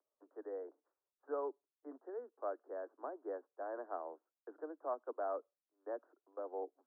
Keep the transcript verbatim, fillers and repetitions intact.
today. So, in today's podcast, my guest, Diana House, is going to talk about next level